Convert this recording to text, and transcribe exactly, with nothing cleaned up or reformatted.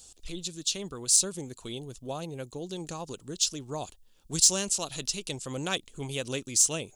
The page of the chamber was serving the queen with wine in a golden goblet richly wrought, which Lancelot had taken from a knight whom he had lately slain.